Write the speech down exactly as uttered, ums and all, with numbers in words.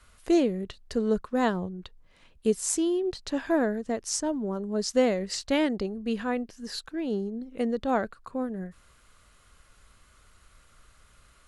feared to look round. It seemed to her that someone was there standing behind the screen in the dark corner.